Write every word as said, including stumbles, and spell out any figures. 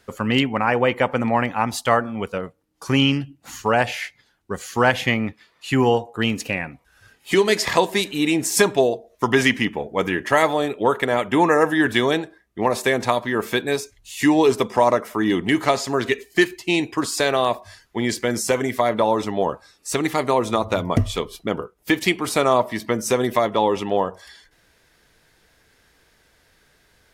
For me, when I wake up in the morning, I'm starting with a clean, fresh, refreshing Huel Greens can. Huel makes healthy eating simple for busy people. Whether you're traveling, working out, doing whatever you're doing, you want to stay on top of your fitness, Huel is the product for you. New customers get fifteen percent off when you spend seventy-five dollars or more. seventy-five dollars is not that much. So remember, fifteen percent off, you spend seventy-five dollars or more.